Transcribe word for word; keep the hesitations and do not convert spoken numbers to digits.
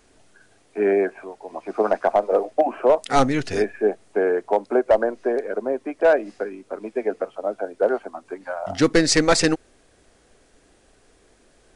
que es como si fuera una escafandra de un buzo. Ah, mire usted. Es este, completamente hermética y, y permite que el personal sanitario se mantenga... Yo pensé más en un